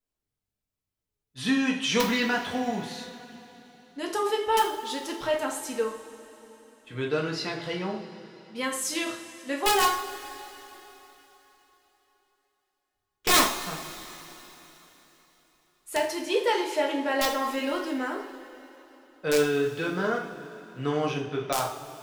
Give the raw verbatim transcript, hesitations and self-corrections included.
Zut, j'ai oublié ma trousse. Ne t'en fais pas, je te prête un stylo. Tu me donnes aussi un crayon? Bien sûr, le voilà. quatre. Ça te dit d'aller faire une balade en vélo demain? Euh, demain? Non, je ne peux pas.